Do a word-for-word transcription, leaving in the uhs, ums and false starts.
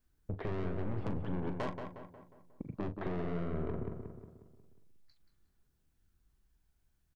Donc euh, vraiment, ça ne me plaisait pas. Donc, euh,